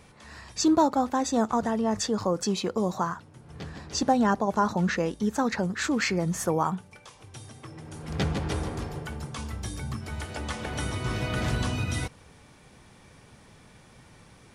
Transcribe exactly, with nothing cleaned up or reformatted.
新报告发现，澳大利亚气候继续恶化，西班牙爆发洪水，已造成数十人死亡。